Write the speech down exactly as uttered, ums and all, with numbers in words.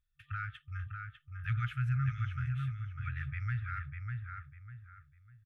prático, né? Prático, né? Eu gosto de fazer na mão, mas na mão, olha, é bem mais rápido, bem mais rápido, bem mais rápido, bem mais rápido.